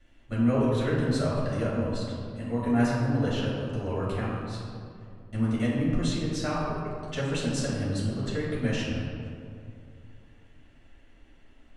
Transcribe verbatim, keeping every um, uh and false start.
Monroe exerted himself to the utmost in organizing the militia of the lower counties, and when the enemy proceeded southward, Jefferson sent him as military commissioner